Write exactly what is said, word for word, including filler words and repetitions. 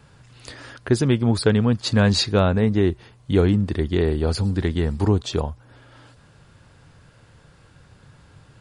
그래서 매기 목사님은 지난 시간에 이제 여인들에게, 여성들에게 물었죠.